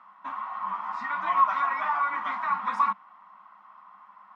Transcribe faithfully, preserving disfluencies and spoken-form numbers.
Si no tengo claridad en este instante.